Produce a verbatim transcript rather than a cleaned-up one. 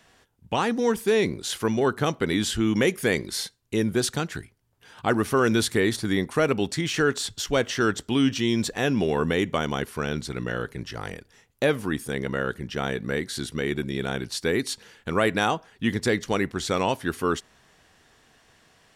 Buy more things from more companies who make things in this country. I refer in this case to the incredible t-shirts, sweatshirts, blue jeans, and more made by my friends at American Giant. Everything American Giant makes is made in the United States. And right now, you can take twenty percent off your first